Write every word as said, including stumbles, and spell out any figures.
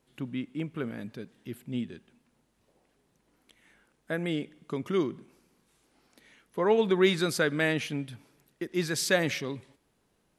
to be implemented if needed. Let me conclude. For all the reasons I've mentioned, it is essential